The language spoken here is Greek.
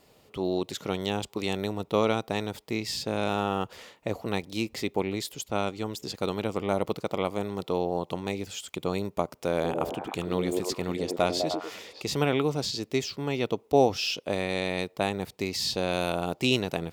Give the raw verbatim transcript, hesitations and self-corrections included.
του, της χρονιάς που διανύουμε τώρα, τα εν εφ τις uh, έχουν αγγίξει πωλήσεις τους στα δυόμισι δισεκατομμύρια δολάρια, οπότε καταλαβαίνουμε το, το μέγεθος και το impact uh, αυτού του καινούριου, αυτή της καινούριας τάσης. Και σήμερα λίγο θα συζητήσουμε για το πώς uh, τα εν εφ τις, uh, τι είναι τα εν εφ